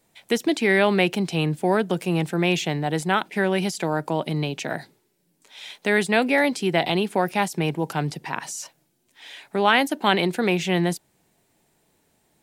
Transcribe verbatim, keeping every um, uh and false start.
This material may contain forward-looking information that is not purely historical in nature. There is no guarantee that any forecast made will come to pass. Reliance upon information in this